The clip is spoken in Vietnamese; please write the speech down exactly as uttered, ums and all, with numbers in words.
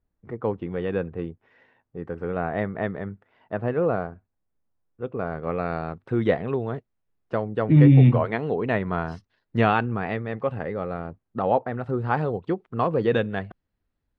cái câu chuyện về gia đình thì thì thực sự là em em em em thấy rất là rất là gọi là thư giãn luôn ấy, trong trong cái cuộc gọi Ừm, ngắn ngủi này mà nhờ anh mà em em có thể gọi là đầu óc em nó thư thái hơn một chút, nói về gia đình này.